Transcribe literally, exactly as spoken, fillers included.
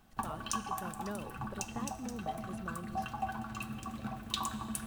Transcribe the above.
thought he did not know, but at that moment his mind was